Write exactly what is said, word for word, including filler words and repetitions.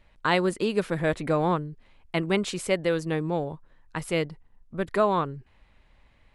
I was eager for her to go on, and when she said there was no more, I said, "But go on."